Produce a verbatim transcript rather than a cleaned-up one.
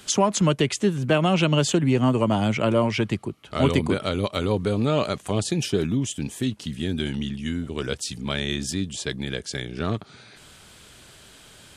Ce soir, tu m'as texté, tu dis, Bernard, j'aimerais ça lui rendre hommage. Alors, je t'écoute. On alors, t'écoute. Alors, alors, Bernard, Francine Chaloux, c'est une fille qui vient d'un milieu relativement aisé du Saguenay-Lac-Saint-Jean.